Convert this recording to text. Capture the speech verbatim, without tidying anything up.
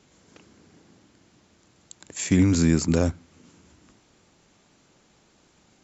фильм звезда